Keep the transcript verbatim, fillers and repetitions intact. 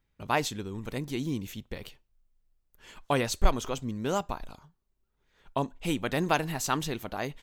undervejs i løbet af ugen, hvordan giver I egentlig feedback? Og jeg spørger måske også mine medarbejdere om, hey, hvordan var den her samtale for dig?